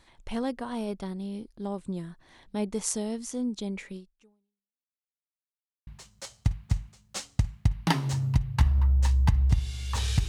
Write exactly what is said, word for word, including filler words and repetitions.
Pelagaya Danilovna made the serfs and gentry join.